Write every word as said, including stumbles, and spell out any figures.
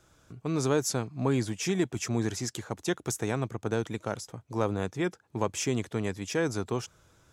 Он называется «Мы изучили, почему из российских аптек постоянно пропадают лекарства». Главный ответ — вообще никто не отвечает за то, что